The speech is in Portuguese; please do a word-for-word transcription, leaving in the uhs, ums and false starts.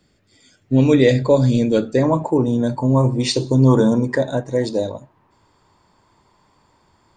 Uma mulher correndo até uma colina com uma vista panorâmica atrás dela.